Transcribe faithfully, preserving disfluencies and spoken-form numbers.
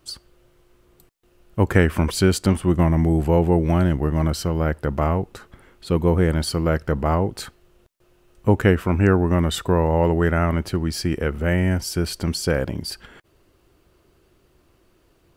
Okay, from systems, we're going to move over one and we're going to select about. So go ahead and select about. Okay, from here, we're going to scroll all the way down until we see advanced system settings.